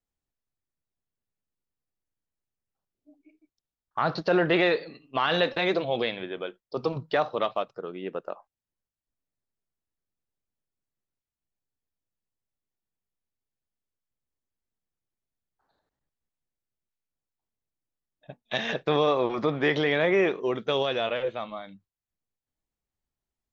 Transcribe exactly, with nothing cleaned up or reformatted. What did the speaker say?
हाँ तो चलो ठीक है, मान लेते हैं कि तुम हो गए इनविजिबल, तो तुम क्या खुराफात करोगे ये बताओ। तो वो वो तो देख लेंगे ना कि उड़ता हुआ जा रहा है सामान।